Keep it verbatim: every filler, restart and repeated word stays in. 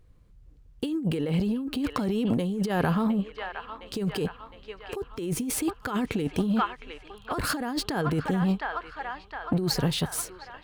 ان گلہریوں کے قریب نہیں جا رہا ہوں کیونکہ وہ تیزی سے کاٹ لیتی ہیں اور خراش ڈال دیتی ہیں۔ دوسرا شخص: